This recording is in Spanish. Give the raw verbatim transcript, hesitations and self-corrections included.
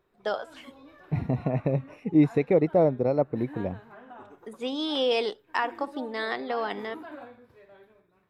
Dos. Y sé que ahorita vendrá la película. Sí, el arco final lo van a